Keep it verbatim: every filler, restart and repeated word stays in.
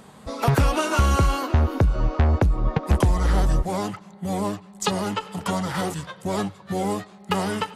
I'll come along. I'm gonna have you one more time. I'm gonna have you one more night.